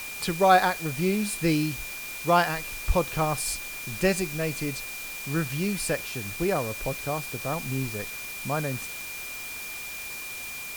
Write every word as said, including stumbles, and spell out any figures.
to Riot Act Reviews, the Riot Act podcast's designated review section. We are a podcast about music. My name's